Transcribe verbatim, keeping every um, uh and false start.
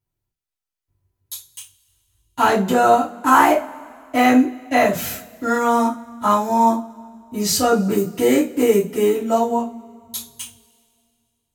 Àjọ I M F ran àwọn ìsọ̀gbè kéékèèké lọ́wọ́